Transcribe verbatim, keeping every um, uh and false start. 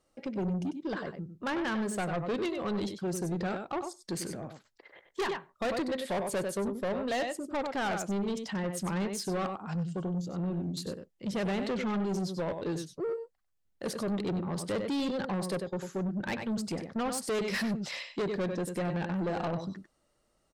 gewinnen die bleiben. Mein Name ist Sarah Böning und ich grüße wieder aus Düsseldorf. Ja, heute mit Fortsetzung vom letzten Podcast, nämlich Teil zwei zur Anforderungsanalyse. Ich erwähnte schon, dieses Wort ist, es kommt eben aus der D I N, aus der profunden Eignungsdiagnostik. Ihr könnt es gerne alle auch